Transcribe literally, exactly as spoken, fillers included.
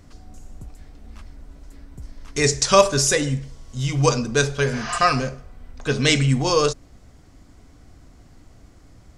It's tough to say you, you wasn't the best player in the tournament, because maybe you was.